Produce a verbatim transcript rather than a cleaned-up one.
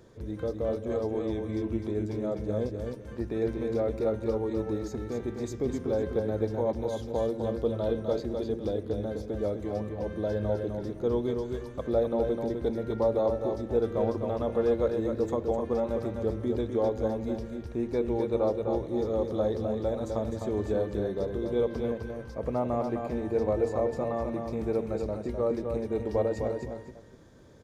तरीका कार जो है वो ये व्यू डिटेल्स में आप जाएं, डिटेल्स में जाके आप जो है वो ये देख सकते हैं कि जिस पे भी अप्लाई करना है। देखो आपने फॉर एग्जांपल नायब काशिफ के लिए अप्लाई करना है, इस पे जाके अप्लाई नाउ पे क्लिक करोगे। अप्लाई नाउ पे क्लिक करने के बाद आपको इधर अकाउंट बनाना पड़ेगा, एक दफ़ा अकाउंट बनाना, फिर जब भी इधर जॉब आएंगी ठीक है तो उधर आपको अप्लाई ऑनलाइन आसानी से हो जाएगा। तो इधर अपने अपना नाम लिखें, इधर वाले साहब का नाम लिखें, इधर अपना शनाख्ती कार्ड लिखें, इधर दोबारा शनाख्ती